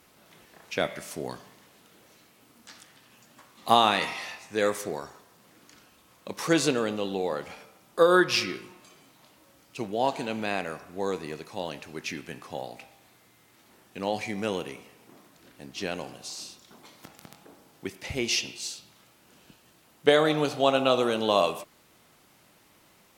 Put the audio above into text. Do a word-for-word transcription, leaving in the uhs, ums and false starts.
Chapter four. I, therefore, a prisoner in the Lord, urge you to walk in a manner worthy of the calling to which you've been called, in all humility and gentleness, with patience, bearing with one another in love,